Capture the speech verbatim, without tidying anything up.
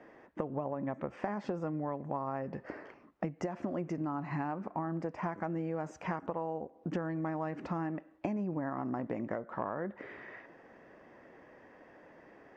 the welling up of fascism worldwide. I definitely did not have armed attack on the U S Capitol during my lifetime anywhere on my bingo card.